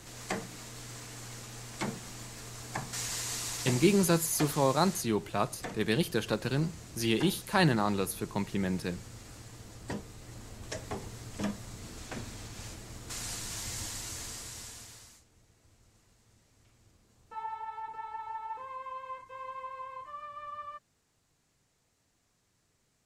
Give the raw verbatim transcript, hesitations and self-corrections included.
Im Gegensatz zu Frau Randzio-Plath, der Berichterstatterin, sehe ich keinen Anlass für Komplimente.